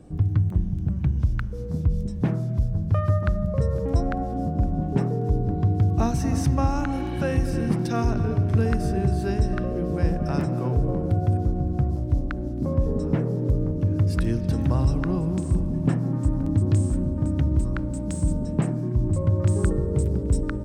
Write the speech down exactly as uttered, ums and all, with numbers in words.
I see smiling faces, tired places everywhere I go. Still tomorrow.